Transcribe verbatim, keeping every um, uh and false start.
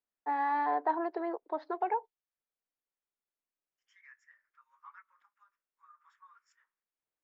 আহ তাহলে তুমি প্রশ্ন করো। ঠিক আছে, তো আমার প্রথম প- প্রশ্ন হচ্ছে